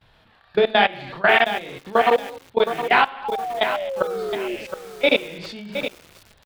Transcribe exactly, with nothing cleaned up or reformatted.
The nice grab and throw with the out, with the out, and she hit.